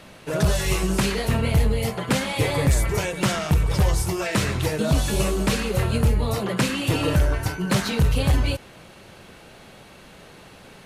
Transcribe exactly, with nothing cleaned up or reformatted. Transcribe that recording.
Claim be the man with the plan. Spread love across the land. Get up. You can be what you wanna be, but you can't be.